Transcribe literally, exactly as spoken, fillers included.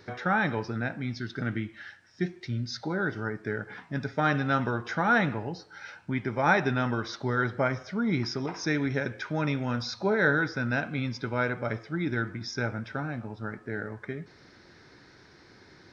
triangles, and that means there's going to be fifteen squares right there. And to find the number of triangles, we divide the number of squares by three. So let's say we had twenty-one squares, and that means divided by three, there'd be seven triangles right there, okay?